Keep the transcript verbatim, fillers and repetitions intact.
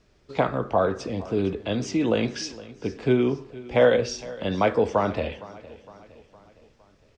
Counterparts include M C Lynx, The Coup, Paris, and Michael Franti.